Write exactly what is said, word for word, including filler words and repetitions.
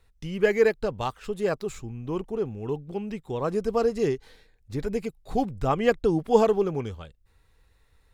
টি ব্যাগের একটা বাক্স যে এত সুন্দর করে মোড়কবন্দী করা যেতে পারে যে, যেটা দেখে খুব দামি একটা উপহার বলে মনে হয়!